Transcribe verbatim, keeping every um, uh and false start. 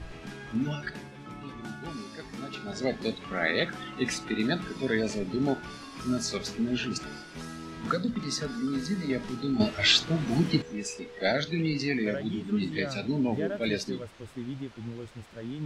Ну а как по-другому, как иначе назвать тот проект, эксперимент, который я задумал над собственной жизнью? В году пятьдесят две недели я подумал, а что будет, если каждую неделю я буду внедрять одну новую полезную